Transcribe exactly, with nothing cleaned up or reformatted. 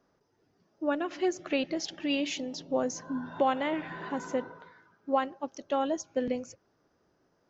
One of his greatest creations was Bonner Hassett, one of the tallest buildings.